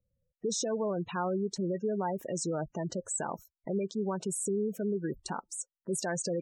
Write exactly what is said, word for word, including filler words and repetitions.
This show will empower you to live your life as your authentic self and make you want to sing from the rooftops. The star-studded